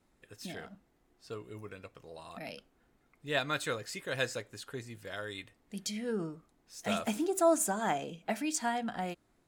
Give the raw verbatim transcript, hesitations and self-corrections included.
That's true. Know. So it would end up with a lot. Right. Yeah, I'm not sure. Like, Secret has, like, this crazy varied They do. Stuff. I, I think it's all Zai. Every time I